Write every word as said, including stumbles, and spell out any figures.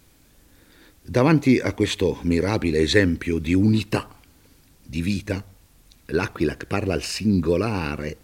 Davanti a questo mirabile esempio di unità di vita, l'Aquilac parla al singolare